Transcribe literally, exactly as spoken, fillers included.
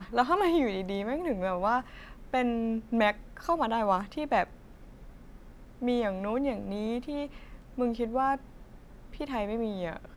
แล้วทำไมอยู่ดีๆแม่งถึงแบบว่าเป็นแม็กเข้ามาได้วะที่แบบมีอย่างโน้นอย่างนี้ที่มึงคิดว่าพี่ไทยไม่มีอ่ะ